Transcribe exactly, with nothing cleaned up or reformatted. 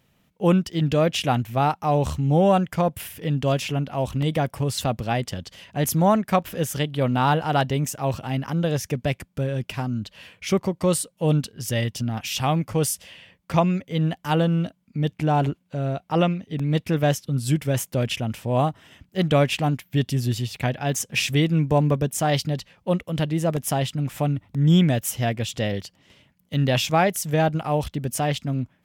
Und in Deutschland war auch Mohrenkopf, in Deutschland auch Negerkuss verbreitet. Als Mohrenkopf ist regional allerdings auch ein anderes Gebäck bekannt. Schokokuss und seltener Schaumkuss kommen in allen Mittler, äh, allem in Mittelwest- und Südwestdeutschland vor. In Deutschland wird die Süßigkeit als Schwedenbombe bezeichnet und unter dieser Bezeichnung von Niemetz hergestellt. In der Schweiz werden auch die Bezeichnungen